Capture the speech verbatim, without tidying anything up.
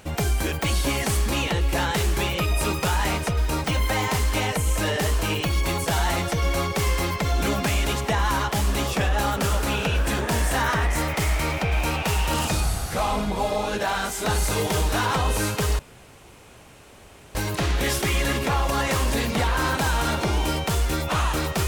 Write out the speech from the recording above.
Für dich ist mir kein Weg zu weit, dir vergesse ich die Zeit. Nun bin ich da und ich hör nur, wie du sagst: Komm, hol das Lasso raus. Wir spielen Cowboy und Indianer.